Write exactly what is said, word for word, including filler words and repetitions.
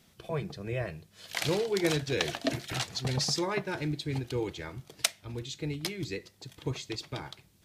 point on the end. And all we're going to do is we're going to slide that in between the door jamb, and we're just going to use it to push this back.